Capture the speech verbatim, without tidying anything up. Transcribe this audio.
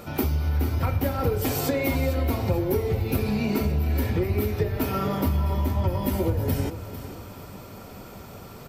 I gotta see him on my way down.